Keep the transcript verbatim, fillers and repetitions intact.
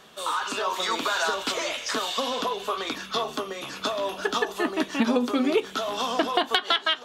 I know you better hit. Ho, ho, ho for me, ho for me, ho, ho for me, ho for me, ho, ho, ho for me.